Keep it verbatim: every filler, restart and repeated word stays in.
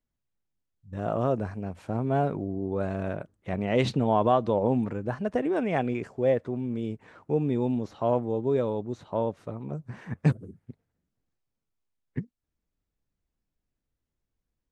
ده اه ده احنا فاهمة، ويعني عشنا مع بعض عمر، ده احنا تقريبا يعني اخوات، امي امي وامه صحاب، وابويا وابوه صحاب، فاهمة.